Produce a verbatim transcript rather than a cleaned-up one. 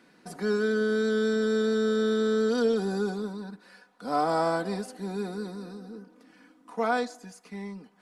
Good. God is good. Christ is King.